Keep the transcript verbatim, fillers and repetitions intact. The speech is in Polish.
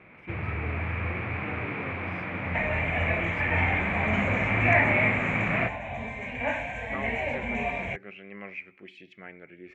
Tego, że nie możesz wypuścić minor release